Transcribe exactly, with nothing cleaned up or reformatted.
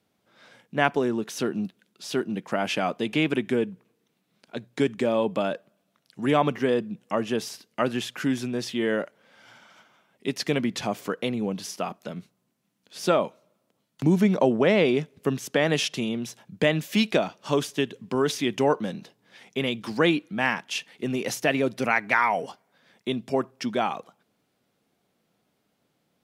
Napoli looked certain certain to crash out. They gave it a good a good go, but Real Madrid are just are just cruising this year. It's going to be tough for anyone to stop them. So, moving away from Spanish teams, Benfica hosted Borussia Dortmund in a great match in the Estadio Dragão in Portugal.